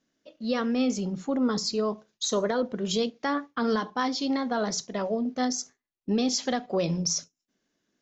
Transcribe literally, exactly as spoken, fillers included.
Hi ha més informació sobre el projecte en la pàgina de les preguntes més freqüents.